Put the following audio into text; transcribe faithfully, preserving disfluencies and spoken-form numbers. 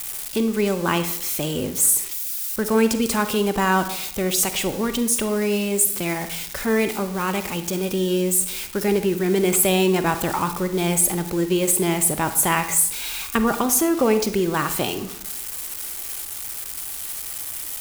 in real life faves. We're going to be talking about their sexual origin stories, their current erotic identities. We're going to be reminiscing about their awkwardness and obliviousness about sex. And we're also going to be laughing.